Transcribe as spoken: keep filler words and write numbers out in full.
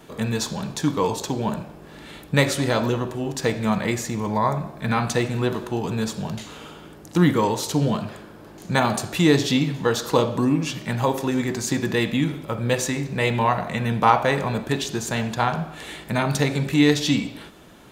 in this one, two goals to one. Next, we have Liverpool taking on A C Milan, and I'm taking Liverpool in this one, three goals to one. Now to P S G versus Club Brugge, and hopefully we get to see the debut of Messi, Neymar, and Mbappe on the pitch at the same time, and I'm taking P S G,